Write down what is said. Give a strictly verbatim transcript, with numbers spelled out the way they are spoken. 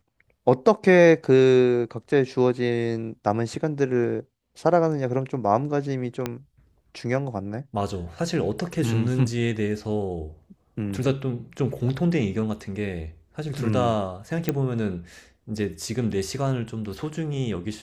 어떻게 그 각자의 주어진 남은 시간들을 살아가느냐, 그럼 좀 마음가짐이 좀 중요한 것 같네. 맞아. 사실 어떻게 음, 죽는지에 대해서 둘 음, 다 좀, 좀 공통된 의견 같은 게 사실 둘 음, 다 생각해보면은 이제 지금 내 시간을 좀 더 소중히 여길 수